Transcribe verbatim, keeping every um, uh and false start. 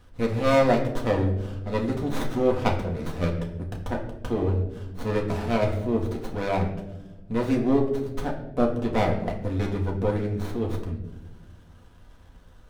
His hair like tow, and a little straw hat on his head with the top torn so that the hair forced its way out, and as he walked the top bobbed about like the lid of a boiling saucepan.